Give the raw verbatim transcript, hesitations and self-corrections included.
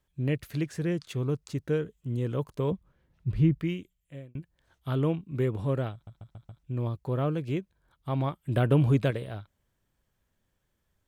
ᱱᱮᱴᱯᱷᱞᱤᱠᱥ ᱨᱮ ᱪᱚᱞᱚᱛ ᱪᱤᱛᱟᱹᱨ ᱧᱮᱞ ᱚᱠᱛᱚ ᱵᱷᱤ ᱯᱤ ᱮᱱ ᱟᱞᱚᱢ ᱵᱮᱵᱚᱦᱟᱨᱼᱟ ᱾ ᱱᱚᱣᱟ ᱠᱚᱨᱟᱣ ᱞᱟᱹᱜᱤᱫ ᱟᱢᱟᱜ ᱰᱟᱸᱰᱚᱢ ᱦᱩᱭ ᱫᱟᱲᱮᱭᱟᱜᱼᱟ ᱾